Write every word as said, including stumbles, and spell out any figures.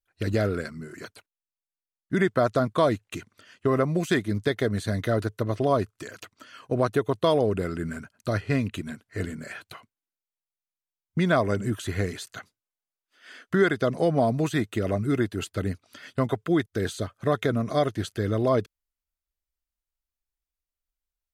ja jälleenmyyjät. Ylipäätään kaikki, joille musiikin tekemiseen käytettävät laitteet, ovat joko taloudellinen tai henkinen elinehto. Minä olen yksi heistä. Pyöritän omaa musiikkialan yritystäni, jonka puitteissa rakennan artisteille laitteita.